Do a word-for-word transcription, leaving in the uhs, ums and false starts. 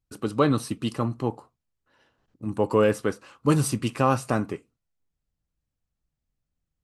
Después, bueno, sí pica un poco. Un poco después. Bueno, sí pica bastante.